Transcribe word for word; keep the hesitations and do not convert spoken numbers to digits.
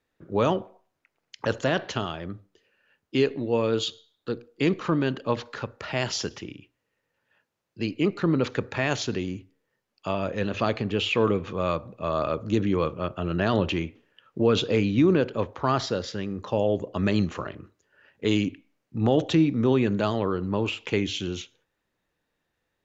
Well, at that time, it was the increment of capacity. The increment of capacity, uh, and if I can just sort of uh, uh, give you a, a, an analogy, was a unit of processing called a mainframe, a multi-million dollar, in most cases,